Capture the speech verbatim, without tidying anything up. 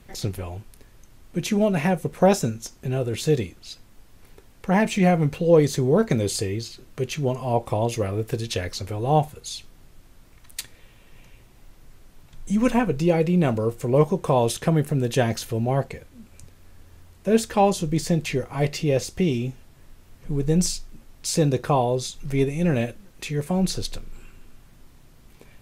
Jacksonville, but you want to have a presence in other cities. Perhaps you have employees who work in those cities, but you want all calls routed to the Jacksonville office. You would have a D I D number for local calls coming from the Jacksonville market. Those calls would be sent to your I T S P, who would then send the calls via the internet to your phone system.